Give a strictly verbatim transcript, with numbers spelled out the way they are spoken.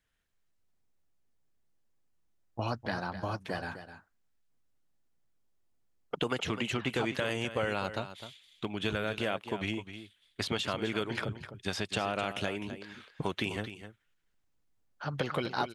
बहुत प्यारा, बहुत प्यारा। तो मैं छोटी छोटी कविताएं ही पढ़ रहा था, तो मुझे लगा कि आपको भी इसमें शामिल करूं। जैसे चार आठ लाइन होती हैं। हाँ बिल्कुल, आप